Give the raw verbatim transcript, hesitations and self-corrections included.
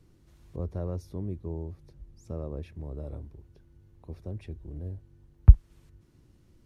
با تبسمی گفت: سببش مادرم بود. گفتم چگونه؟